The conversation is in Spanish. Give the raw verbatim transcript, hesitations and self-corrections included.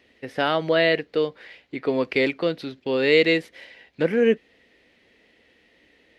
estaba muerto y como que él con sus poderes, no lo